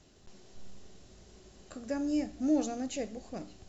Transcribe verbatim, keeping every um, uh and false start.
когда мне можно начать бухать